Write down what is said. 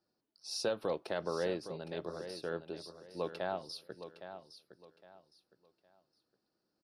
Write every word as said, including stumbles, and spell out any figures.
Several cabarets Several in the neighborhood served as locales for locales for locales for locales.